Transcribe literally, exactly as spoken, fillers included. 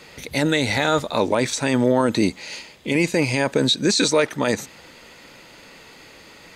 And they have a lifetime warranty. Anything happens, this is like my